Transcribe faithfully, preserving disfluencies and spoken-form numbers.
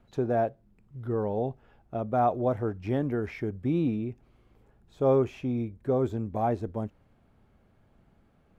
to that girl about what her gender should be. So she goes and buys a bunch